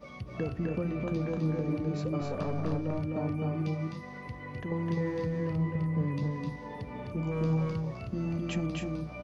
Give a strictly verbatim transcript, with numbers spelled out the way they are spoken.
The people included in the list are Abdullah Kamali, Tony, and Go Ichu.